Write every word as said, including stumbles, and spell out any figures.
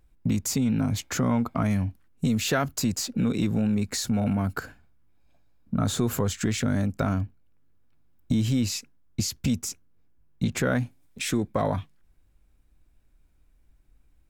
The thing na strong iron. Him sharp teeth no even make small mark. Na so frustration enter am. He hiss, he spit, he try show power.